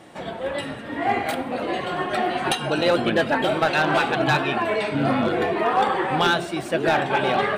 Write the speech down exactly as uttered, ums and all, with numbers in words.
Beliau tidak takut makan makan daging, masih segar beliau.